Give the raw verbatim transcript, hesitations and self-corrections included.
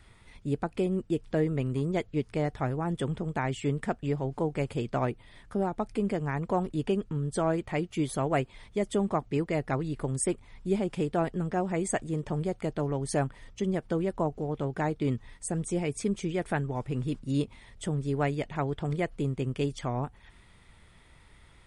而北京亦對明年一月嘅台灣總統大選給予好高嘅期待。佢話北京嘅眼光已經唔再睇住所謂一中各表嘅九二共識，而係期待能夠喺實現統一嘅道路上進入到一個過渡階段，甚至係簽署一份和平協議，從而為日後統一奠定基礎。